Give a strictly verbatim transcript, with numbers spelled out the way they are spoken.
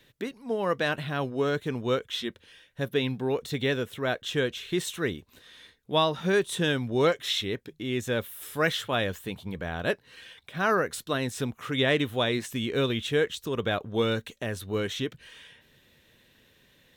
Bit more about how work and workship have been brought together throughout church history. While her term workship is a fresh way of thinking about it, Kara explains some creative ways the early church thought about work as worship.